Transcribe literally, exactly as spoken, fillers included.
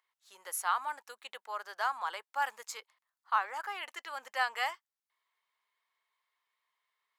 இந்த சாமான தூக்கிட்டு போறதுதான் மலைப்பா இருந்துச்சு. அழகா எடுத்துட்டு வந்துட்டாங்க.